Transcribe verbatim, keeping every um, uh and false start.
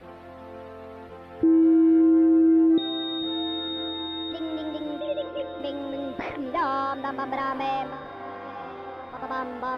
Ding ding ding ding ding ding ding dum dum dum dum dum.